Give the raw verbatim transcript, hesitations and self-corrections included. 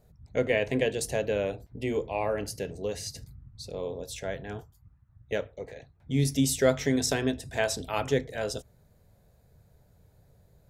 Okay, I think I just had to do R instead of list. So let's try it now. Yep, okay. Use destructuring assignment to pass an object as a